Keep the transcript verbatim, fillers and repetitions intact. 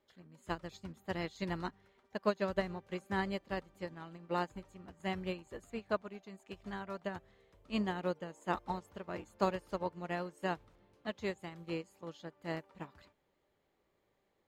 i sadašnjim starešinama. Također odajemo priznanje tradicionalnim vlasnicima zemlje i za svih aboriđinskih naroda i naroda sa ostrva iz Toresovog Moreuza, na čijoj zemlji slušate program.